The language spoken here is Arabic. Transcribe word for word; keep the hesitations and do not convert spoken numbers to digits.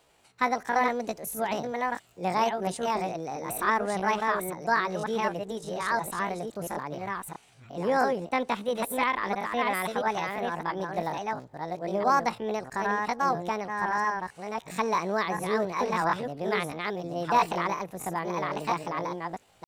هذا القرار لمدة أسبوعين لغاية ما نشوف الأسعار وين رايحة والبضاعة الجديدة اللي تيجي الأسعار اللي توصل عليها. اليوم تم تحديد السعر على تقريبا على حوالي ألفين وأربعمائة دولار، واللي واضح من القرار إنه كان القرار خلى أنواع الزيوت كلها واحدة، بمعنى اللي داخل على ألف وسبعمائة اللي داخل على